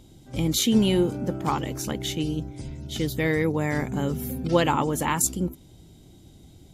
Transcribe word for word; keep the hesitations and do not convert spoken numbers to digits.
and she knew the products. Like she, she was very aware of what I was asking.